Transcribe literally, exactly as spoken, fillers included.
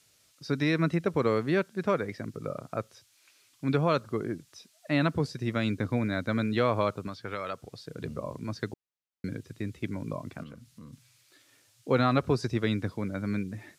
Så det man tittar på då, vi, vi tar det exempel då, att om du har att gå ut, ena positiva intentionen är att ja, men jag har hört att man ska röra på sig och det är bra, man ska gå minuter till en timme om dagen kanske. Mm. Mm. Och den andra positiva intentionen är att men,